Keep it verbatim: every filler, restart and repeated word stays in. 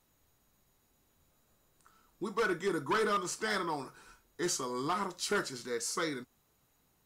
We better get a great understanding on it. It's a lot of churches that say that